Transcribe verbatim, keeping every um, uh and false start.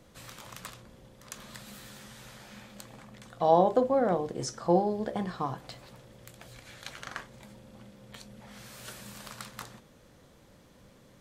All the world is cold and hot.